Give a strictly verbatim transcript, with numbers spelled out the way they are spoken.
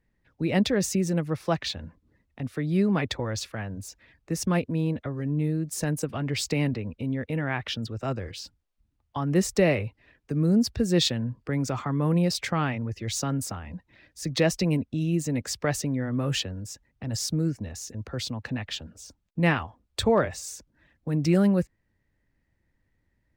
We enter a season of reflection, and for you, my Taurus friends, this might mean a renewed sense of understanding in your interactions with others. On this day, the moon's position brings a harmonious trine with your sun sign, suggesting an ease in expressing your emotions and a smoothness in personal connections. Now, Taurus, when dealing with